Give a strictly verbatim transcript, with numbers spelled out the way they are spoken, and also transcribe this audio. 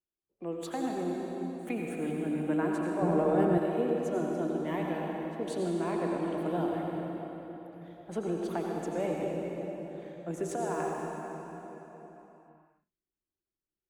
Når du træner din finfølelse med din balance, du går og holder øje med det hele tiden, sådan som jeg gør, så kan du simpelthen mærke, at der er noget, der forlader dig. Og så kan du trække det tilbage igen. Og hvis det så er